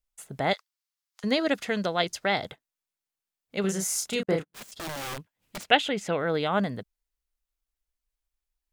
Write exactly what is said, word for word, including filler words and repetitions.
That's the bet. Then they would have turned the lights red. It was a stupid, especially so early on in the